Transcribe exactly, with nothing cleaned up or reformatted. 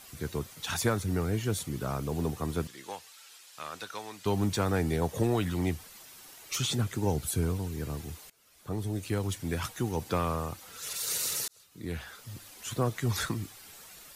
이렇게 또 자세한 설명을 해주셨습니다. 너무너무 감사드리고 아, 안타까운 또 문자 하나 있네요. 공오일육 님 출신 학교가 없어요. 라고 방송에 기여하고 싶은데 학교가 없다. 예, 초등학교는